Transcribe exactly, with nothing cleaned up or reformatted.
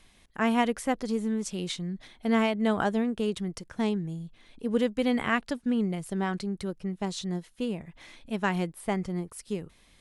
I had accepted his invitation, and I had no other engagement to claim me. It would have been an act of meanness amounting to a confession of fear if I had sent an excuse.